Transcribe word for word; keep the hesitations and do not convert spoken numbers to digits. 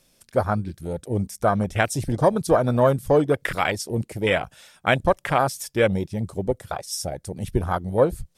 gehandelt wird. Und damit herzlich willkommen zu einer neuen Folge Kreis und Quer, ein Podcast der Mediengruppe Kreiszeitung. Ich bin Hagen Wolf